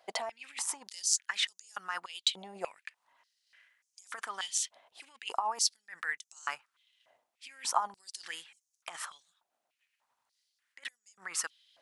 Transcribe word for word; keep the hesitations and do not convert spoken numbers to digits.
the time you receive this, I shall be on my way to New York. Nevertheless, you will be always remembered by yours unworthily, Ethel. Bitter memories of